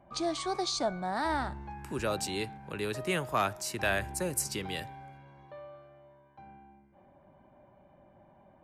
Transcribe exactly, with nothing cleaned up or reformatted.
这说的什么啊？不着急，我留下电话，期待再次见面。